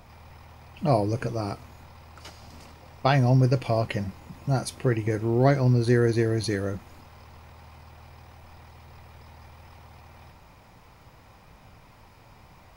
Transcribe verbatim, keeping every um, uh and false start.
Oh, look at that. Bang on with the parking. That's pretty good. Right on the zero zero zero.